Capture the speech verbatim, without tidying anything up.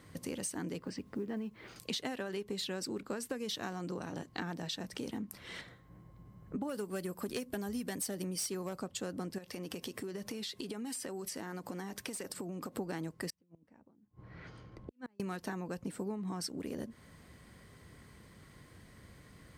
életére szándékozik küldeni, és erre a lépésre az Úr gazdag és állandó áldását kérem. Boldog vagyok, hogy éppen a Liebenzelli misszióval kapcsolatban történik-e kiküldetés, így a messze óceánokon át kezet fogunk a pogányok közti munkában. Imáimmal támogatni fogom, ha az Úr élet.